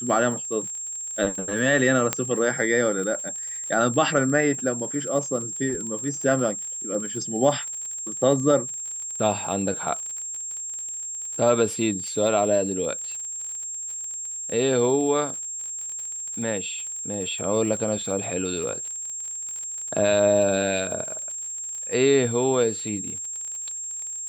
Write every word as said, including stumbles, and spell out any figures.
مكتوب عليها محفظة. انا مالي انا السفن رايحه جايه ولا لا؟ يعني البحر الميت لو ما فيش اصلا في ما فيش سمك يبقى مش اسمه بحر. بتهزر. صح عندك حق. طب يا سيدي السؤال عليا دلوقتي. ايه هو ماشي ماشي هقول لك انا سؤال حلو دلوقتي. آه... ايه هو يا سيدي